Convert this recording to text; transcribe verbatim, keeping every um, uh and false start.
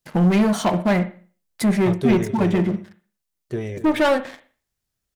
从没有好坏，就是对错这种。对，路上